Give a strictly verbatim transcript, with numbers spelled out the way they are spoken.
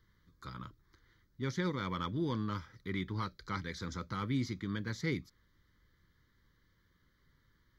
asiakkaana. Jo seuraavana vuonna, eli tuhatkahdeksansataaviisikymmentäseitsemän,